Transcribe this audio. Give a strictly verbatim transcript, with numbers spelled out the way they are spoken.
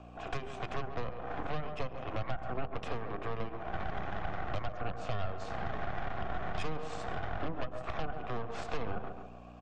to do for the drill bit very gently, no matter what material you're drilling, no matter what size. Just almost hold the drill still